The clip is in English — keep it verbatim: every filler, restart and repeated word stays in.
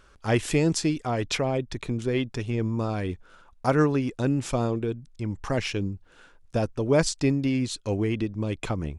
I fancy I tried to convey to him my utterly unfounded impression that the West Indies awaited my coming.